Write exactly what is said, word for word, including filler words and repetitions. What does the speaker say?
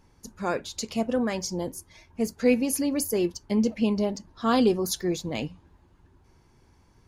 approach to capital maintenance has previously received independent, high-level scrutiny.